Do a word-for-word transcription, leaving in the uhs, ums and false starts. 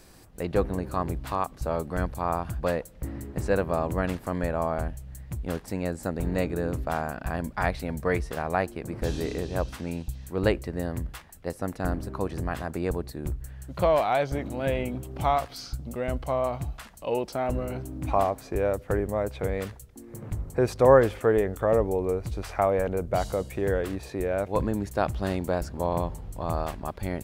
They jokingly call me Pops or Grandpa, but instead of uh, running from it or, you know, seeing it as something negative, I, I, I actually embrace it. I like it because it, it helps me relate to them that sometimes the coaches might not be able to. We call Isaac Lang Pops, Grandpa, Old Timer. Pops, yeah, pretty much. I mean, his story is pretty incredible. It's just how he ended back up here at U C F. What made me stop playing basketball, uh, my parents